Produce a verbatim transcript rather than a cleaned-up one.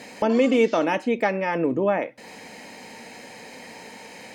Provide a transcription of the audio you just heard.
มันไม่ดีต่อหน้าที่การงานหนูด้วย